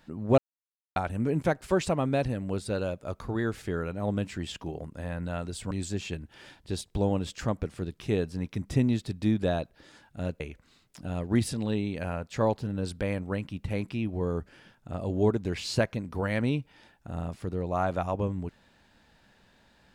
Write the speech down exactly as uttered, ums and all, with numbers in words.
what about him. In fact, the first time I met him was at a, a career fair at an elementary school, and uh, this musician just blowing his trumpet for the kids, and he continues to do that uh, today. Uh, recently, uh, Charlton and his band Ranky Tanky were uh, awarded their second Grammy uh, for their live album.